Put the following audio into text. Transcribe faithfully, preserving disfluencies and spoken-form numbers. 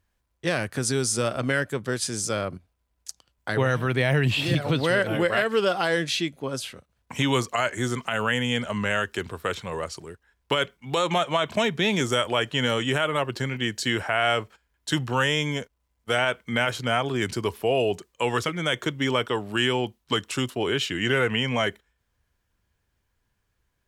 Yeah, because it was uh, America versus um, wherever the Iron Sheik yeah, was where, from. Wherever the Iron Sheik was from. He was uh, he's an Iranian American professional wrestler. But but my, my point being is that, like, you know, you had an opportunity to have to bring that nationality into the fold over something that could be like a real, like, truthful issue. You know what I mean? Like,